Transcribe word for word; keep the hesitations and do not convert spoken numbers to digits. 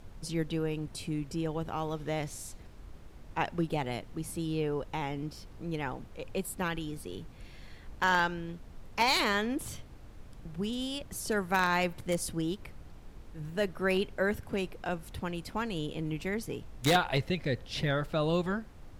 you're doing to deal with all of this. Uh, we get it. We see you, and you know it, it's not easy. Um, and we survived this week the great earthquake of twenty twenty in New Jersey. Yeah, I think a chair fell over.